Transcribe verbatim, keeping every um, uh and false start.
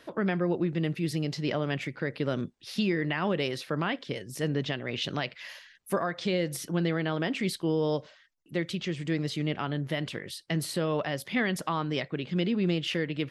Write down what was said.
don't remember what we've been infusing into the elementary curriculum here nowadays for my kids and the generation. Like for our kids, when they were in elementary school, their teachers were doing this unit on inventors. And so as parents on the equity committee, we made sure to give